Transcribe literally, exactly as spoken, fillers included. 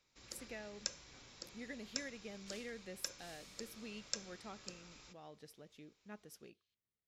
ago. You're going to hear it again later this uh, this week when we're talking. Well, I'll just let you, not this week,